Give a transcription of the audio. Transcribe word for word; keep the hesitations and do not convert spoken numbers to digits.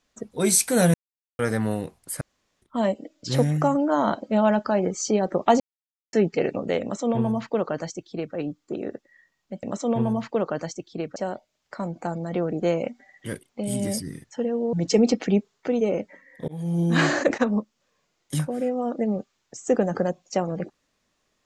美味しくなる。それでも、さ、はい。食ね。感が柔らかいですし、あと味ついてるので、まあ、そのままうん。袋から出して切ればいいっていう。まあ、そのままうん。袋から出して切れば、じゃあ簡単な料理で、いや、いいでで、すね。それをめちゃめちゃプリップリで、おー。なんかもう、いや、これはでもすぐなくなっちゃうので、